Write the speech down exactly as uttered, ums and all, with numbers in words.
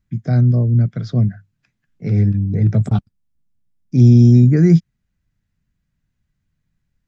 pitando a una persona, el, el papá. Y yo dije,